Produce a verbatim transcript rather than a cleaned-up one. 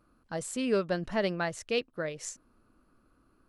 I see you have been petting my scapegrace.